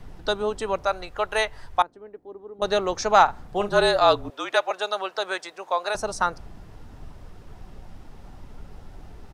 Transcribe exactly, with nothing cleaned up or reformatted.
मुलतवी होची बर्तमान निकट रे पाँच मिनिट पूर्व मध्य लोकसभा पुन थरे दुईटा पर्यंत मुलतवी होची जो कांग्रेस र